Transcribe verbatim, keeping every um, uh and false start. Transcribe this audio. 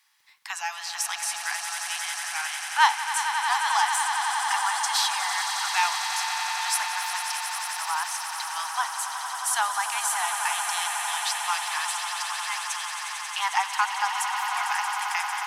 because I was just like super unmotivated about it. But nonetheless, I wanted to share about just like reflecting over the last twelve months. So like I said, I did launch the podcast in twenty nineteen, and I've talked about this before, but I don't think I've